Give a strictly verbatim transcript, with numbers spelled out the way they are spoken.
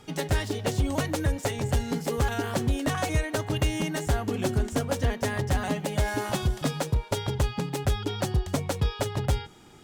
ita tashi da shi wannan sai tsuntsuwa ni na yarda kuɗi na sabulu kan sabata ta ta biya